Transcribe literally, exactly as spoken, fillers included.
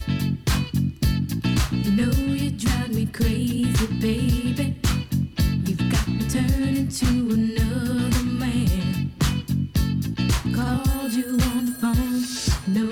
You know you drive me crazy, baby. You've got me turning to another man. Called you on the phone. No.